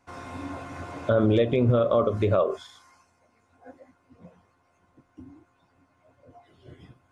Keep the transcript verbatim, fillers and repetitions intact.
I'm letting her out of the house.